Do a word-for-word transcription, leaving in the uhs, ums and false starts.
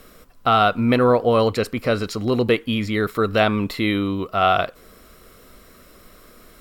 uh, mineral oil just because it's a little bit easier for them to uh,